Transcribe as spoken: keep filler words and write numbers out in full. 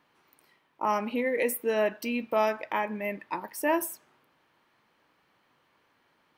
Um, here is the debug admin access.